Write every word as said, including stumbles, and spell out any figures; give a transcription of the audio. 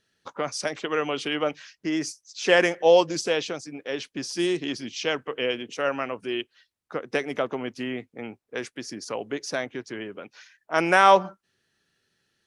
Thank you very much, Ivan. He's chairing all these sessions in H P C. He's the, chair, uh, the chairman of the technical committee in H P C. So big thank you to Ivan. And now